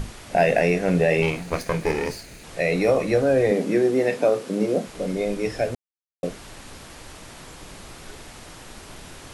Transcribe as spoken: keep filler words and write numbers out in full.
Ahí, ahí es donde hay bastante de eso. Eh, yo, yo, me, yo viví en Estados Unidos también diez años.